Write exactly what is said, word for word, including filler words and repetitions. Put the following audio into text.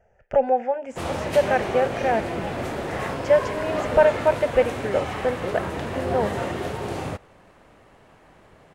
promovăm discursii de cartier creativ, ceea ce mi se pare foarte periculos, pentru că, din nou,